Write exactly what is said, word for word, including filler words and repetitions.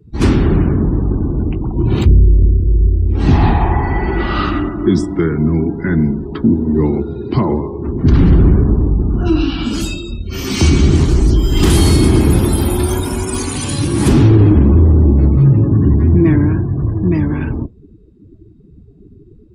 Is there no end to your power? Mirror, mirror.